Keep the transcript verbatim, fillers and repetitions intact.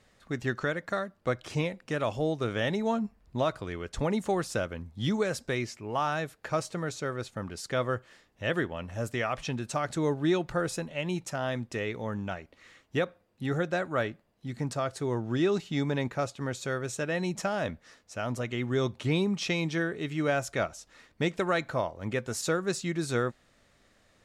with your credit card but can't get a hold of anyone? Luckily, with twenty-four seven U S-based live customer service from Discover, everyone has the option to talk to a real person anytime, day or night. Yep, you heard that right. You can talk to a real human in customer service at any time. Sounds like a real game changer if you ask us. Make the right call and get the service you deserve.